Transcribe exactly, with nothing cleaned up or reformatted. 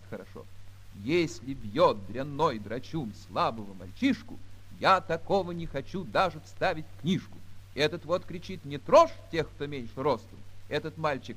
Хорошо. Если бьет дрянной драчун слабого мальчишку, я такого не хочу даже вставить в книжку. Этот вот кричит: не трожь тех, кто меньше ростом. Этот мальчик